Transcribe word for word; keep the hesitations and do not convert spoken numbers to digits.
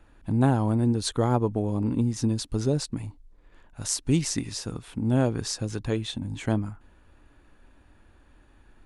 and now an indescribable uneasiness possessed me, a species of nervous hesitation and tremor.